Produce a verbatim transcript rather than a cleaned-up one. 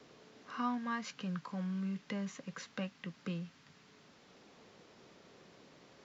How much can commuters expect to pay?